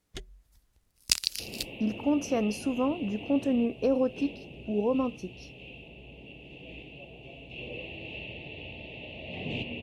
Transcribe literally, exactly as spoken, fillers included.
Ils contiennent souvent du contenu érotique ou romantique.